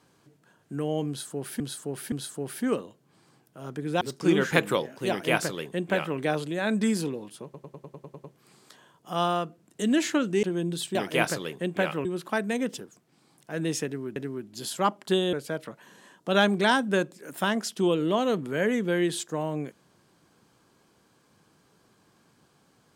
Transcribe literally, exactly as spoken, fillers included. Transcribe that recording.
norms for fumes for fumes for fuel, uh, because that's cleaner crucial. petrol, yeah. cleaner yeah, gasoline, in, pe- in petrol, yeah. gasoline, and diesel also. Uh, initial data of industry yeah, in gasoline pe- in petrol yeah. it was quite negative, and they said it would it would disrupt it, et cetera. But I'm glad that thanks to a lot of very very strong